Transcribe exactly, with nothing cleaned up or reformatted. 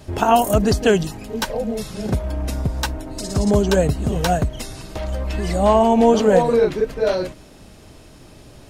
Power of the sturgeon. He's almost ready. All right. He's almost ready.